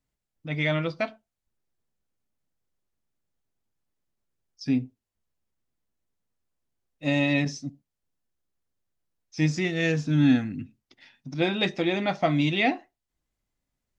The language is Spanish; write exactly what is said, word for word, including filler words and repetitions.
¿De qué ganó el Oscar? Sí. Es, sí, sí, es, mm, es la historia de una familia